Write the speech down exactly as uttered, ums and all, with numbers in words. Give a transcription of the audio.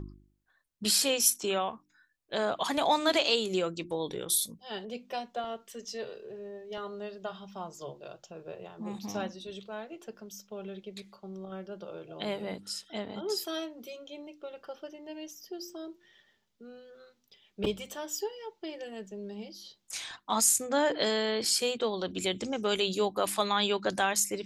bir şey istiyor. Ee, hani onları eğiliyor gibi oluyorsun. He, dikkat dağıtıcı e, yanları daha fazla oluyor tabii. Hı Yani bu hı. sadece çocuklar değil, takım sporları gibi konularda da öyle oluyor. Evet, Ama evet. sen dinginlik, böyle kafa dinleme istiyorsan, hmm, meditasyon yapmayı denedin mi hiç? Aslında e, şey de olabilir değil mi? Böyle yoga falan, yoga dersleri